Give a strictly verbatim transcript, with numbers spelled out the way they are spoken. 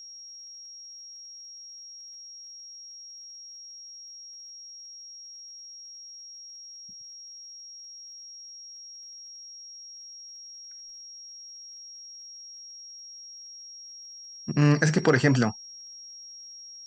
Mm, es que, por ejemplo,